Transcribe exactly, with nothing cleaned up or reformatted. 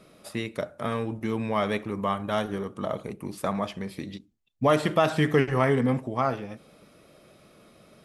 passé qu- un ou deux mois avec le bandage et le plâtre et tout ça, moi, je me suis dit, moi, je suis pas sûr que j'aurais eu le même courage, hein.